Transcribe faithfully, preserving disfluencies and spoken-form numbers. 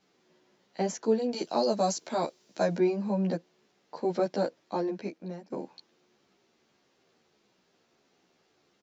and schooling did all of us proud by bringing home the coveted Olympic medal